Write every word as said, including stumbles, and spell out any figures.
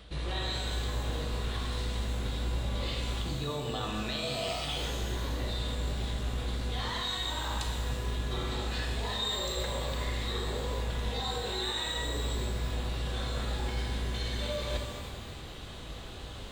You're my man.